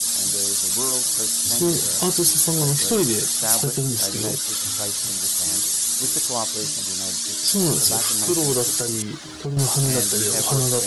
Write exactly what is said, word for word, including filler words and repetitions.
で、アーティストさんが一人で使ってるんですけど、そうなんですよ。フクロウだったり、鳥の羽だったり、お花だっ